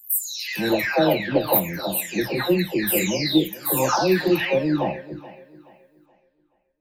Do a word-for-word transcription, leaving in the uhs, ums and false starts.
Nella scala G ottanta le frequenze intermedie sono altre sei watt.